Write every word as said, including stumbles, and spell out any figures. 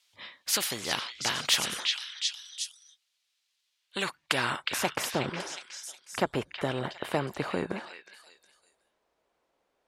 Sofia Berntsson. Lucka sexton, kapitel femtiosju.